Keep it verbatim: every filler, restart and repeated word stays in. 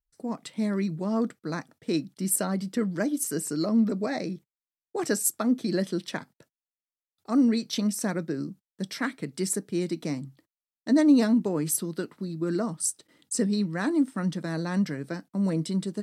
squat, hairy, wild black pig decided to race us along the way. What a spunky little chap. On reaching Saraboo, the track had disappeared again, and then a young boy saw that we were lost, so he ran in front of our Land Rover and went into the